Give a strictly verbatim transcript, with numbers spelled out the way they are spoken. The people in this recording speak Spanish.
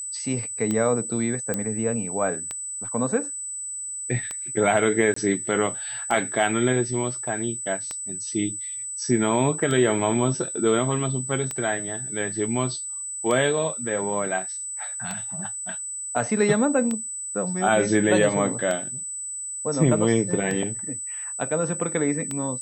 si es que allá donde tú vives también les digan igual. ¿Las conoces? Claro que sí, pero acá no le decimos canicas en sí, sino que lo llamamos de una forma súper extraña, le decimos juego de bolas. ¿Así le llaman tan, tan medio, medio Así le extraño llamo su nombre? acá. Bueno, Sí, acá no muy sé, extraño. acá no sé por qué le dicen, no